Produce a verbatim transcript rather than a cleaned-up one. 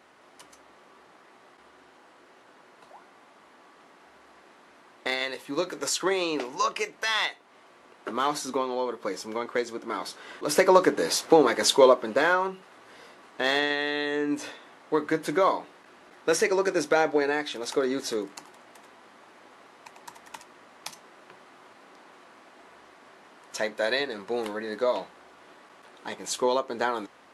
And if you look at the screen, look at that. The mouse is going all over the place. I'm going crazy with the mouse. Let's take a look at this. Boom, I can scroll up and down. And we're good to go. Let's take a look at this bad boy in action. Let's go to YouTube. Type that in and boom, we're ready to go. I can scroll up and down on